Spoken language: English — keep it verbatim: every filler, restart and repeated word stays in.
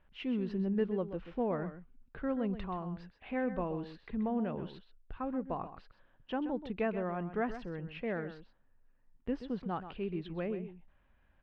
shoes in the middle of the floor, curling tongs, hair bows, kimonos, powder box, jumbled together on dresser and chairs. This was not Katie's way.